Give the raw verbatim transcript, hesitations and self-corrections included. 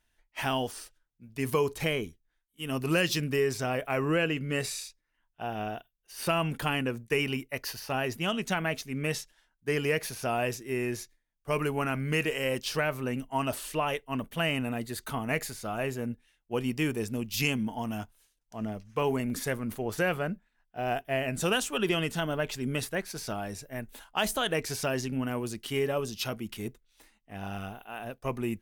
health devotee. You know, the legend is I, I rarely miss uh, some kind of daily exercise. The only time I actually miss daily exercise is probably when I'm mid-air traveling on a flight on a plane and I just can't exercise. And what do you do? There's no gym on a on a Boeing seven forty-seven. Uh, and so that's really the only time I've actually missed exercise. And I started exercising when I was a kid. I was a chubby kid, uh, probably